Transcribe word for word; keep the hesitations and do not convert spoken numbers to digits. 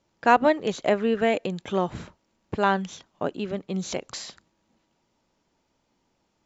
Carbon is everywhere in cloth, plants, or even insects.